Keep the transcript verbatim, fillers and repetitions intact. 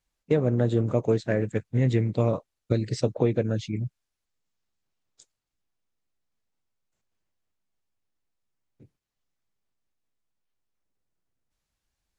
ये वरना जिम का कोई साइड इफेक्ट नहीं है, जिम तो बल्कि सबको ही करना चाहिए।